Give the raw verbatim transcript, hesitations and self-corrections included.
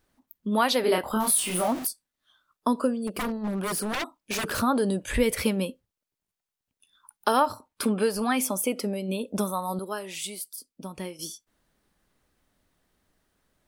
Moi, j'avais la croyance suivante. En communiquant mon besoin, je crains de ne plus être aimée. Or, ton besoin est censé te mener dans un endroit juste dans ta vie.